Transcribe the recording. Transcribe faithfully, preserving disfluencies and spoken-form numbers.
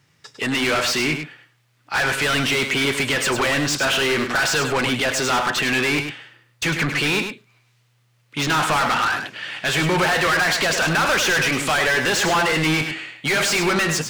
in the U F C. I have a feeling J P, if he gets a win, especially impressive when he gets his opportunity to compete, he's not far behind. As we move ahead to our next guest, another surging fighter, this one in the U F C Women's